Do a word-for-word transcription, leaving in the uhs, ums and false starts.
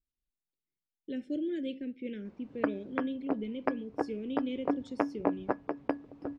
La formula dei campionati però non include né promozioni né retrocessioni.